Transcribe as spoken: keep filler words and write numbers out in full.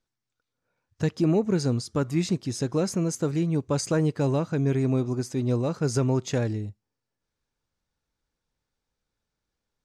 Таким образом, сподвижники, согласно наставлению посланника Аллаха, мир ему и благословение Аллаха, замолчали.